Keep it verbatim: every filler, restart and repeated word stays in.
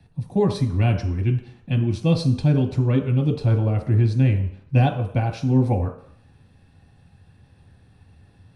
Of course he graduated, and was thus entitled to write another title after his name, that of Bachelor of Art.